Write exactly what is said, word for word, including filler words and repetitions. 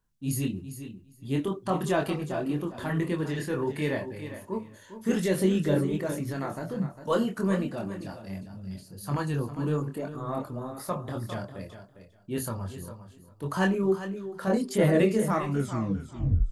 Easily. ये तो तब जाके निकाल, ये तो ठंड के वजह से रोके रहते हैं इसको। फिर जैसे ही गर्मी का सीजन आता है तो बल्क में निकाले जाते हैं इससे, समझ रहे हो, पूरे उनके आंख वाँख सब ढक जाते हैं, ये समझ लो। तो खाली वो खाली खाली चेहरे के सामने